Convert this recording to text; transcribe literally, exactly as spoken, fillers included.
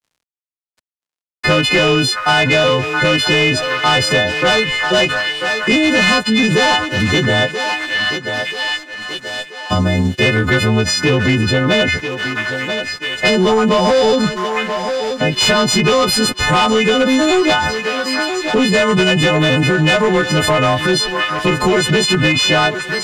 Cocaine, I go, cocaine, I say, right, like, who the hell can do that? And did that, and did that, and did that. I mean, every different would still be the same man. And lo and behold, and Chauncey Billups is probably gonna be the new guy. Who's never been a gentleman, who's never worked in the front office. But of course, Mister Big Shot